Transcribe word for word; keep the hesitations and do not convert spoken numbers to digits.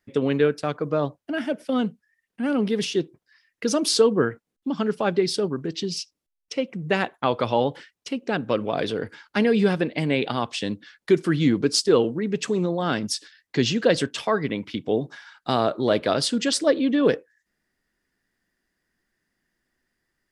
the window at Taco Bell, and I had fun, and I don't give a shit because I'm sober. I'm one hundred five days sober, bitches. Take that alcohol, take that Budweiser. I know you have an N A option, good for you, but still read between the lines because you guys are targeting people uh, like us who just let you do it.